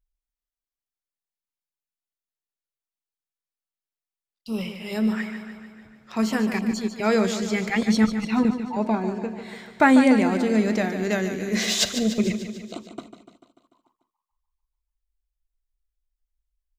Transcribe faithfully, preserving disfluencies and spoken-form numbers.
对，哎呀妈呀，好想赶紧要有时间，赶紧先回趟国吧。这个半夜聊这个有点儿有点儿有点儿受不了。